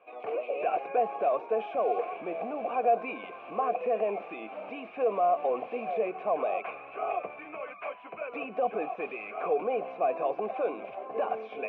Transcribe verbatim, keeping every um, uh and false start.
Das Beste aus der Show mit Noob Hagadi, Mark Terenzi, Die Firma und D J Tomek. Die Doppel-C D Komet zweitausendfünf. Das schlecht.